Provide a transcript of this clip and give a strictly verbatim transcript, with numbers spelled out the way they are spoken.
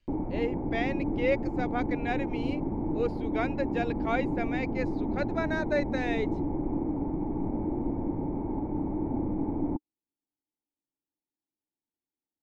एहि पैनकेक सभक नरमी ओ सुगंध जलखै समयके सुखद बना दैत अछि।